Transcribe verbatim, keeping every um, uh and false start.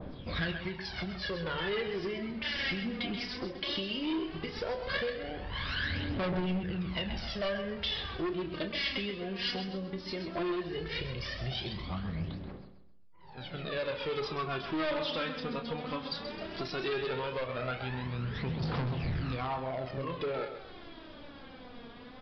halbwegs funktional sind, finde ich es okay bis April. Bei dem im Emsland, wo die Brennstäbe schon so ein bisschen oll sind, finde ich es nicht in Ordnung. Ich bin eher dafür, dass man halt früher aussteigt mit Atomkraft, dass halt eher die erneuerbaren Energien in den Fokus kommen. Ja, aber aufgrund der